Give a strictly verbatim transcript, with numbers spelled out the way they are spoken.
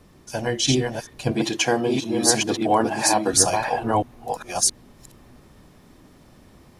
Energy can be determined using the Born-Haber cycle.